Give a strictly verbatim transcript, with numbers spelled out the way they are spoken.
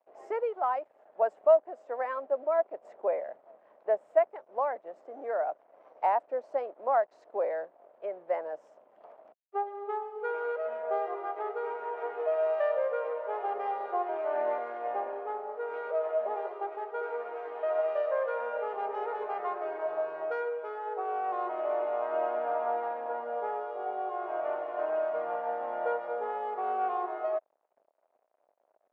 City life was focused around the market square, the second largest in Europe after Saint Mark's Square in Venice.